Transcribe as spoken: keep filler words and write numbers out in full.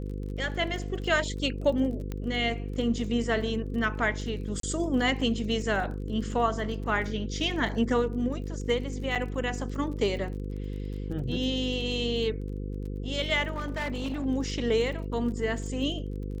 Até mesmo porque eu acho que como, né, tem divisa ali na parte do sul, né, tem divisa em Foz ali com a Argentina, então muitos deles vieram por essa fronteira. Uhum. E, e ele era um andarilho, um mochileiro, vamos dizer assim,